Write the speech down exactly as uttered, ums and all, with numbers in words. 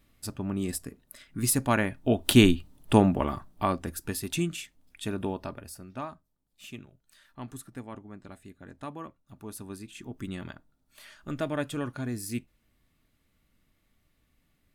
săptămânii este: vi se pare ok tombola Alt-Text P S cinci? Cele două tabere sunt da și nu. Am pus câteva argumente la fiecare tabără, apoi o să vă zic și opinia mea. În tabăra celor care zic